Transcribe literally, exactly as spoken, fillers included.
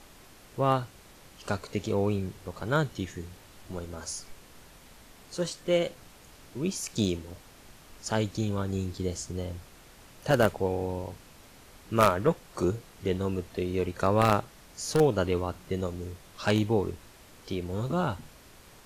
は比較的多いのかなっていうふうに思います。そしてウイスキーも最近は人気ですね。ただこう、まあロックで飲むというよりかはソーダで割って飲むハイボールっていうものが